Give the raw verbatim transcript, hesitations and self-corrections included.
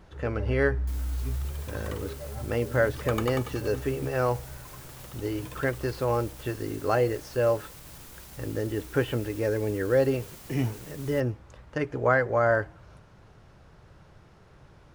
It's coming here. Uh, was main parts coming into the female. The crimp this on to the light itself, and then just push them together when you're ready. And then take the white wire,